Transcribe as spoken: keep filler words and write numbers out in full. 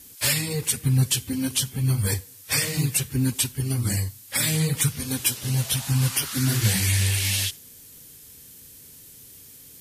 Hey, tripping, a tripping, a tripping away. Hey, tripping, a tripping away. Hey, tripping, a tripping, a tripping, a tripping away.